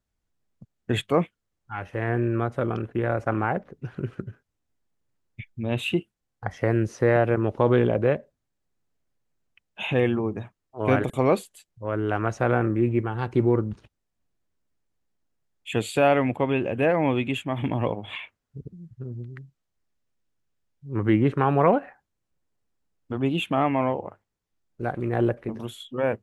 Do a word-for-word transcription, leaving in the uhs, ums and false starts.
قشطة. عشان مثلا فيها سماعات. ماشي. عشان سعر مقابل الأداء. حلو ده. كده ولا انت خلصت. ولا مثلا بيجي معاها كيبورد. مش السعر مقابل الأداء وما بيجيش معاه مراوح. ما بيجيش معاه مراوح. ما بيجيش معاه مراوح. لا، مين قال لك كده؟ بروسيسورات.